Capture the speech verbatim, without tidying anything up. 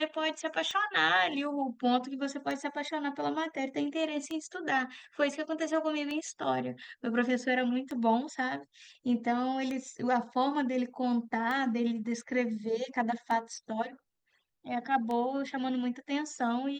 pode se apaixonar ali, o ponto que você pode se apaixonar pela matéria, ter interesse em estudar. Foi isso que aconteceu comigo em história. Meu professor era muito bom, sabe? Então, ele, a forma dele contar, dele descrever cada fato histórico, eh, acabou chamando muita atenção e